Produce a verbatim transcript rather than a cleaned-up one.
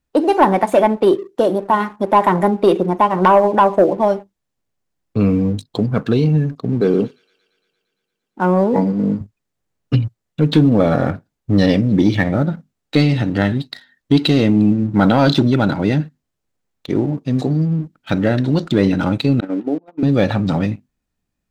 Ít nhất là người ta sẽ ganh tị, kệ người ta, người ta càng ganh tị thì người ta càng đau đau khổ thôi. Ừ, cũng hợp lý ha, cũng được. Ừ. Còn nói chung là nhà em bị hàng đó đó, cái thành ra với, với cái em mà nó ở chung với bà nội á, kiểu em cũng thành ra em cũng ít về nhà nội, kiểu nào muốn mới về thăm nội.